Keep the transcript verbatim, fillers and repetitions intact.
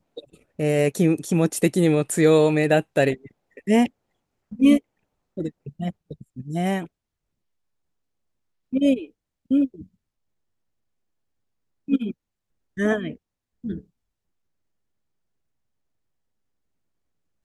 えーき、気持ち的にも強めだったり、ね。ね。そうですね。そうですね。うん。うん。うん。はい。うん